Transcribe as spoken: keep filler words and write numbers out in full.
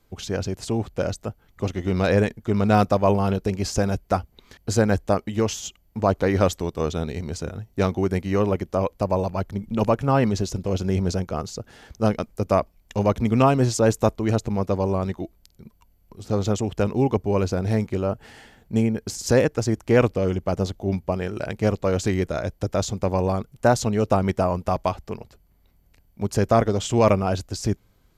siitä suhteesta, koska kyllä mä, kyllä mä näen tavallaan jotenkin sen, että, sen, että jos vaikka ihastuu toiseen ihmiseen ja on kuitenkin jollakin ta- tavalla vaikka, no vaikka naimisissa toisen ihmisen kanssa, tätä, on vaikka niin naimisissa ei sattu ihastumaan tavallaan niin sellaisen suhteen ulkopuoliseen henkilöön, niin se, että siitä kertoo ylipäätänsä kumppanilleen, kertoo jo siitä, että tässä on tavallaan, tässä on jotain, mitä on tapahtunut. Mutta se ei tarkoita suoranaisesti sit